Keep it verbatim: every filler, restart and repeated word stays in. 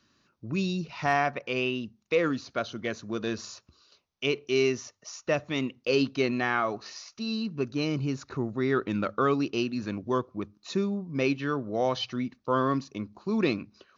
We have a very special guest with us. It is Stephen Akin. Now, Steve began his career in the early eighties and worked with two major Wall Street firms, including